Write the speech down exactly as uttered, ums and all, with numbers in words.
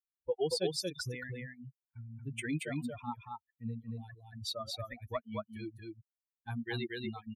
but also, but also just clearing, clearing um, the dream dreams are hot, hot and in, in line. So, so I think what you what you do, um, really, really like